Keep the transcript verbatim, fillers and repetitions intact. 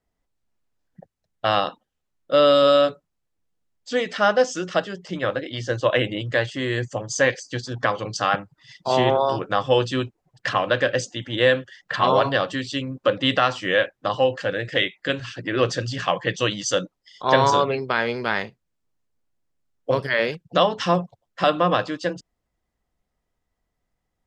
啊，呃，所以他那时他就听了那个医生说，哎，你应该去 Form Six，就是高中三去读，哦然后就考那个 S D P M，考完哦了就进本地大学，然后可能可以更，如果成绩好可以做医生，这样哦，子。明白明白哦，，OK，然后他他妈妈就这样